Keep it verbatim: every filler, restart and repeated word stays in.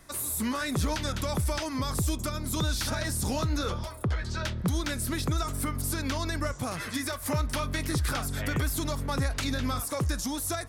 Das ist mein Junge, doch warum machst du dann so ne Scheißrunde? Du nennst mich nur nach fünfzehn No-Name-Rapper. Dieser Front war wirklich krass. Wer bist du nochmal, Herr Elon Musk? Auf der Juice-Seite